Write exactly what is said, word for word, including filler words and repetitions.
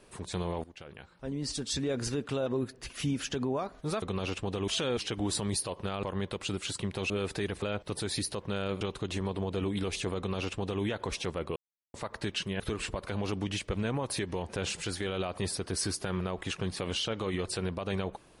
funkcjonował w uczelniach. Panie ministrze, czyli jak zwykle tkwi w szczegółach? No zawsze na rzecz modelu szczegóły są istotne, ale w formie to przede wszystkim to, że w tej refle to, co jest istotne, że odchodzimy od modelu ilościowego na rzecz modelu jakościowego. Faktycznie, w których przypadkach może budzić pewne emocje, bo też przez wiele lat niestety system nauki szkolnictwa wyższego i oceny badań naukowych